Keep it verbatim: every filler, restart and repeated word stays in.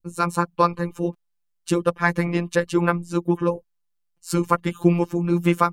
giám sát toàn thành phố, triệu tập hai thanh niên chạy chiều nằm giữa quốc lộ, xử phạt kịch khung một phụ nữ vi phạm.